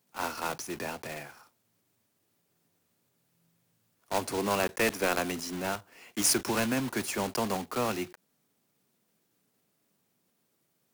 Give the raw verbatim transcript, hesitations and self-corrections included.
arabes et berbères. En tournant la tête vers la Médina, il se pourrait même que tu entendes encore les